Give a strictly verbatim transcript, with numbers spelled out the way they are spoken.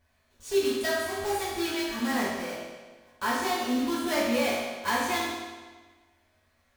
십이 점 삼 퍼센트임을 감안할 때 아시안 인구 수에 비해 아시안